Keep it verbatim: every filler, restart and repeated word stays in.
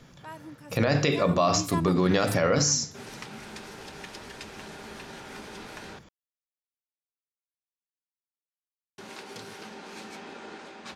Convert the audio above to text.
Can I take a bus to Begonia Terrace?